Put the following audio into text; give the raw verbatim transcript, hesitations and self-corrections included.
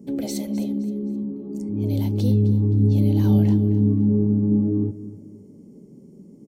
tu presente, en el aquí y en el ahora.